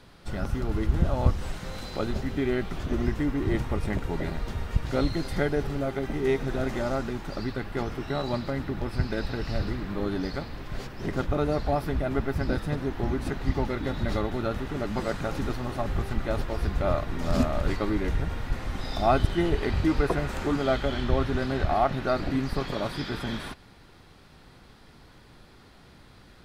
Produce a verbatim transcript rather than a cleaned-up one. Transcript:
छियासी हो गई है और पॉजिटिविटी रेट क्यूमुलेटिव भी एट परसेंट हो गया है। कल के छः डेथ मिलाकर के एक हज़ार ग्यारह डेथ अभी तक के हो चुके हैं और one point two percent death rate है अभी इंदौर जिले का। इकहत्तर हज़ार पाँच सौ इक्यानवे पेशेंट ऐसे हैं जो कोविड से ठीक होकर के अपने घरों को जा चुके हैं। लगभग अट्ठासी दशमलव सात परसेंट के आसपास इनका रिकवरी रेट है। आज के एक्टिव पेशेंट्स कुल मिलाकर इंदौर जिले में आठ हज़ार तीन सौ चौरासी पेशेंट्स